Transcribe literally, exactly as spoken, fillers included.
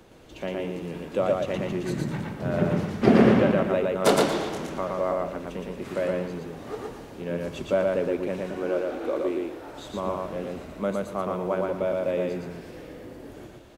changes, you know, diet changes, um, don't have late nights, you can't go out and have drinks with friends, and, you know, if it's your birthday weekend, you've got to be smart, and most of the time I'm away on my birthdays.